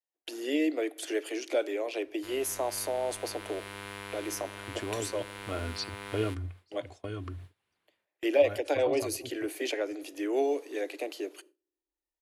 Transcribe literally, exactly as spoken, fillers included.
Billet, bah, parce que j'avais pris juste l'aller, hein, j'avais payé cinq cent soixante euros. L'aller simple. Tu vois, tout ça. Ouais, c'est incroyable. C'est ouais. incroyable. Et là, il y a ouais, Qatar Airways aussi qui le fait. J'ai regardé une vidéo, il y a quelqu'un qui a pris